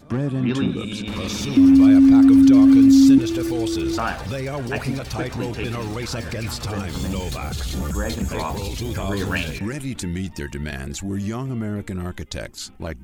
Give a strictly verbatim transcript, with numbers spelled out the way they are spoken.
Bread and really tulips, pursued by a pack of dark and sinister forces. They are walking a tightrope in a race against time. Novak. Drag and drop. Rearrange. Ready to meet their demands were young American architects like